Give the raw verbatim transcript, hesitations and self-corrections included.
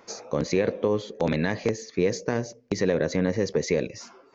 conciertos, homenajes, fiestas y celebraciones especiales.